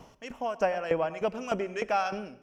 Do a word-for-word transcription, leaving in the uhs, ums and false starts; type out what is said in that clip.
ไม่พอใจอะไรวะนี่ก็เพิ่งมาบินด้วยกัน